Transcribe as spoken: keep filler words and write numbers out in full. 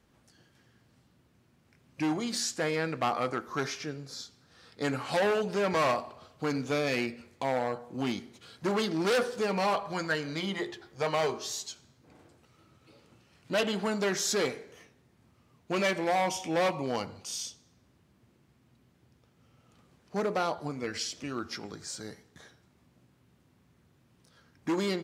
Do we stand by other Christians and hold them up when they are weak? Do we lift them up when they need it the most? Maybe when they're sick, when they've lost loved ones. What about when they're spiritually sick? Do we